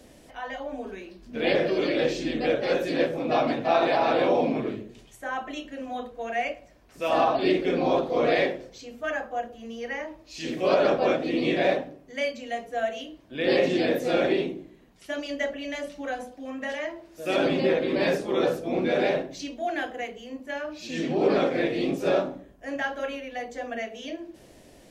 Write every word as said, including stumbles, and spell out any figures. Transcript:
ale omului. Drepturile și libertățile fundamentale ale omului. Să aplic în mod corect. Să aplic în mod corect. Și fără părtinire. Și fără părtinire. Legile țării. Legile țării. Să-mi îndeplinesc cu răspundere. Să-mi îndeplinesc cu răspundere. Și bună credință. Și bună credință. Îndatoririle ce-mi revin.